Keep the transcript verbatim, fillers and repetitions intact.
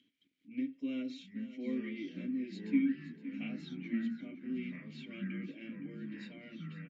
Nicholas Maury and his two passengers promptly surrendered and were disarmed.